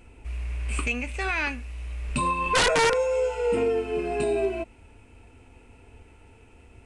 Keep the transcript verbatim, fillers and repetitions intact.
Sing a song.